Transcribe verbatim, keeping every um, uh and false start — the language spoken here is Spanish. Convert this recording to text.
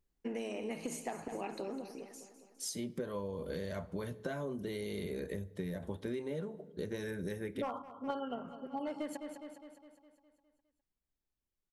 de necesitar jugar todos los días. Sí, pero eh, apuestas donde este, aposté dinero desde, desde que... No, no, no, no, no necesariamente.